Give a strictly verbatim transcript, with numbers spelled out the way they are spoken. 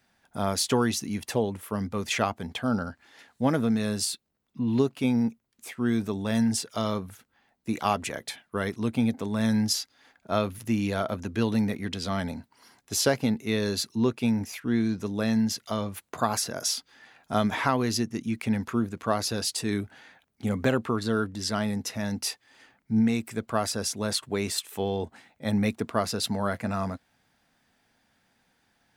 uh, stories that you've told from both Shop and Turner. One of them is looking through the lens of the object, right? Looking at the lens of the uh, of the building that you're designing. The second is looking through the lens of process. Um, how is it that you can improve the process to, you know, better preserve design intent, make the process less wasteful, and make the process more economic?